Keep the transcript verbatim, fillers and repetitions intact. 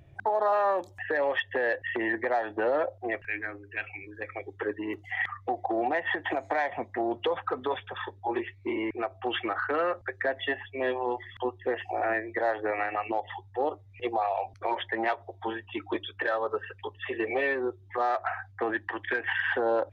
Хора все още се изгражда. Ние взехме го преди около месец. Направихме подготовка. Доста футболисти напуснаха, така че сме в процес на изграждане на нов отбор. Има още няколко позиции, които трябва да се подсилиме. Затова този процес